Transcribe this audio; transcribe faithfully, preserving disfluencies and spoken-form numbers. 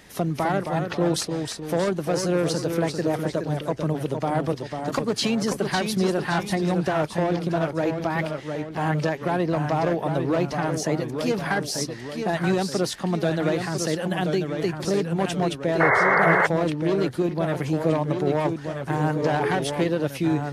Van Barrett went close for the visitors, a deflected effort that went up and over the bar. But a couple of changes that Harps made at half-time. Young Dara Coyle came in at right back, and uh, Grady Lombardo on the right-hand side. It gave Harps uh, new impetus coming down the right-hand side, and, and they, they played much, much better. Dara Coyle really good whenever he got on the ball, and uh, Harps created a few